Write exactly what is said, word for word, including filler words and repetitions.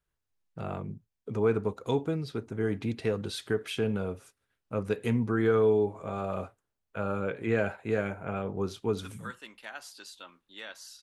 Um, the way the book opens with the very detailed description of of the embryo, uh, uh, yeah, yeah, uh, was was the birthing caste system. Yes,